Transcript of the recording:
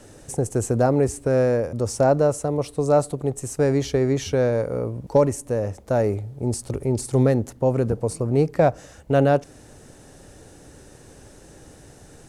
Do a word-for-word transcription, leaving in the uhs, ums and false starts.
šesnaeste sedamnaeste do sada, samo što zastupnici sve više i više koriste taj instru, instrument povrede Poslovnika na način